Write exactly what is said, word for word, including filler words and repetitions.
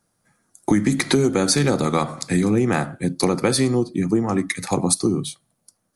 Kui pikk tööpäev seljataga, ei ole ime, et oled väsinud ja võimalik, et halvas tujus.